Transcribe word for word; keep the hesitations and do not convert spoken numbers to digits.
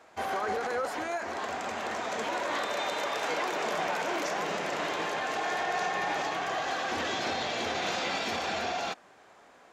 あ、平田よろしく。